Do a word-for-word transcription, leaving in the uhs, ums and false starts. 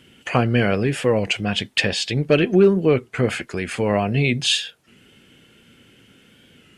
primarily for automatic testing, but it will work perfectly for our needs.